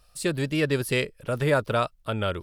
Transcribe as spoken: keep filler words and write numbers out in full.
స్య ద్వితీయ దివసే రథయాత్ర అన్నారు.